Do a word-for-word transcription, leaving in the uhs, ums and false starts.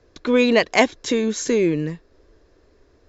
green at F two soon.